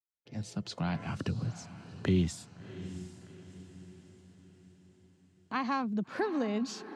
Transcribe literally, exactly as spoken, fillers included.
and subscribe afterwards. Peace. I have the privilege